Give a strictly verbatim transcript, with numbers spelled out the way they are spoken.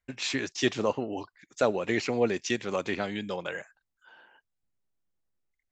去接触到我在我这个生活里接触到这项运动的人。